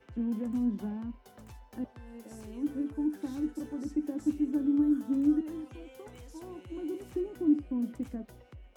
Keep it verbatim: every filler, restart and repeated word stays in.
então de arranjar é, é, os responsáveis para poder ficar com esses animaizinhos. Eu sou pouco, mas eu não tenho condições de ficar